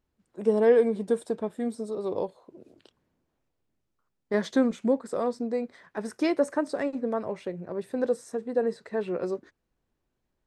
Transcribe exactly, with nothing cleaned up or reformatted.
Generell irgendwelche Düfte, Parfüms und so, also auch, ja stimmt, Schmuck ist auch noch so ein Ding. Aber es geht, das kannst du eigentlich einem Mann ausschenken. Aber ich finde, das ist halt wieder nicht so casual. Also